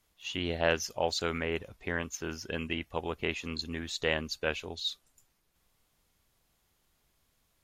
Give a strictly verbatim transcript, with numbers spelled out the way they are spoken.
She has also made appearances in the publication's newsstand specials.